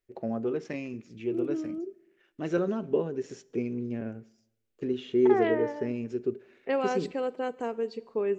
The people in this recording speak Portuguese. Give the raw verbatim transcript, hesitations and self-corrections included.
com adolescentes, de adolescentes. Uhum. Mas ela não aborda esses teminhas, clichês, é, adolescentes e tudo. Eu Porque, acho assim, que ela tratava de coisas